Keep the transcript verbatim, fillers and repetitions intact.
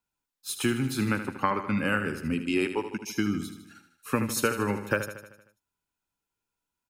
Students in metropolitan areas may be able to choose from several tests.